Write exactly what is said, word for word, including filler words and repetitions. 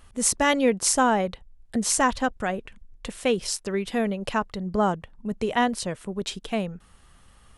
The Spaniard sighed and sat upright to face the returning Captain Blood with the answer for which he came.